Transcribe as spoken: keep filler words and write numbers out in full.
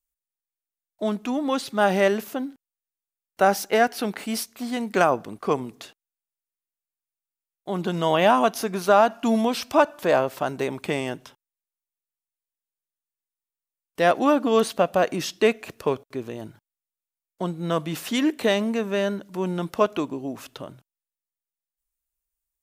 Und du musst mir helfen, dass er zum christlichen Glauben kommt. Und der Neue hat sie gesagt, du musst Pott werden von dem Kind. Der Urgroßpapa ist Deckpott gewesen. Und noch wie viel Kinder gewesen, wo einen Potto gerufen haben.